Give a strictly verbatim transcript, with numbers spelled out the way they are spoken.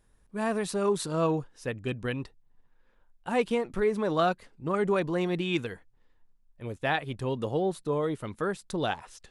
"Rather so-so," said Gudbrand. "I can't praise my luck, nor do I blame it either." And with that he told the whole story from first to last.